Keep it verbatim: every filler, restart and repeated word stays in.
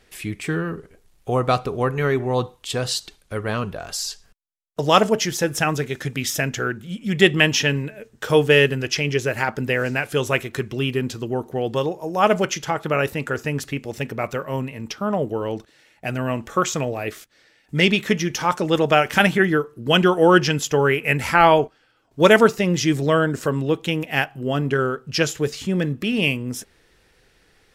future or about the ordinary world just around us? A lot of what you said sounds like it could be centered. You did mention COVID and the changes that happened there, and that feels like it could bleed into the work world. But a lot of what you talked about, I think, are things people think about their own internal world and their own personal life. Maybe could you talk a little about it, kind of hear your Wonder origin story and how whatever things you've learned from looking at wonder just with human beings,